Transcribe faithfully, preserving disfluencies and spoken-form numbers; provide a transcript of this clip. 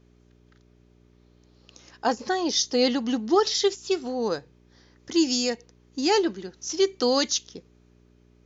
А знаешь, что я люблю больше всего? Привет, я люблю цветочки.